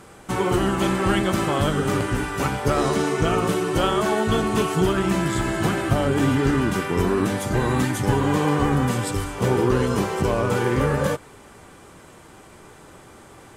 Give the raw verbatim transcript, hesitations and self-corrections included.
Burning ring of fire went down, down, down, and the flames went higher. The burns, burns, burns, a ring of fire.